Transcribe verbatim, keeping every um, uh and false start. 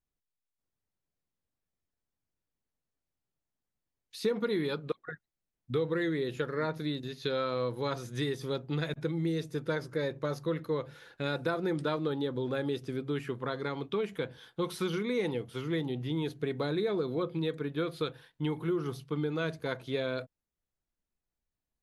Всем привет, добрый, добрый вечер. Рад видеть э, вас здесь, вот на этом месте, так сказать, поскольку э, давным-давно не был на месте ведущего программы «Точка». Но, к сожалению, к сожалению, Денис приболел, и вот мне придется неуклюже вспоминать, как я